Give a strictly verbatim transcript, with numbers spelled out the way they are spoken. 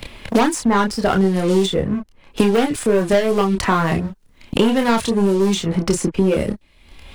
Once mounted on an illusion, he went for a very long time, even after the illusion had disappeared.